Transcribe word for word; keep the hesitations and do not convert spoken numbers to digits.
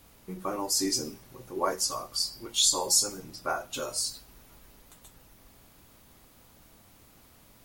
Final season with the White Sox, which saw Simmons bat just.